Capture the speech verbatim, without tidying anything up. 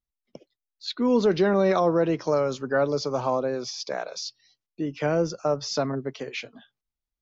Schools are generally already closed regardless of the holiday's status, because of summer vacation.